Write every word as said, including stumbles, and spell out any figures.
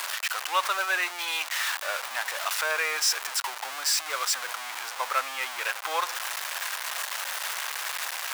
škatulata ve vedení, nějaké aféry s etickou komisí a vlastně takový zbabraný její report.